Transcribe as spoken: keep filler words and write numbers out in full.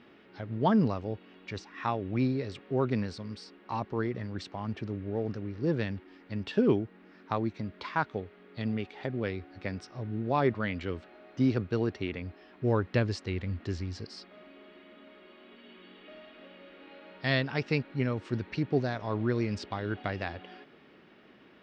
At one level, just how we as organisms operate and respond to the world that we live in, and two, how we can tackle and make headway against a wide range of debilitating or devastating diseases. And I think, you know, for the people that are really inspired by that,